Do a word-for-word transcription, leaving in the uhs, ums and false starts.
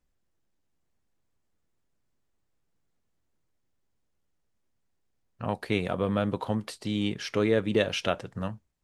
Okay, aber man bekommt die Steuer wiedererstattet, ne?